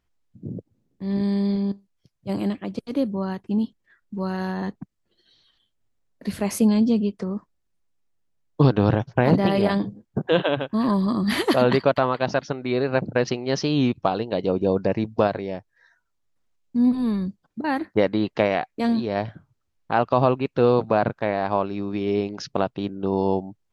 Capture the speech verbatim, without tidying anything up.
Hmm, yang enak aja deh buat ini, buat refreshing aja gitu. Waduh, Ada refreshing ya. yang, oh, oh, oh. Kalau di Kota Makassar sendiri refreshingnya sih paling nggak jauh-jauh dari bar ya. Hmm, bar Jadi kayak yang, iya alkohol gitu, bar kayak Holy Wings, Platinum.